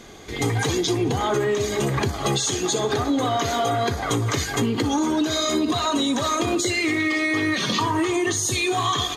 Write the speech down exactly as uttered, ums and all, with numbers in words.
空中巴瑞寻找港湾，不能把你忘记，爱的希望。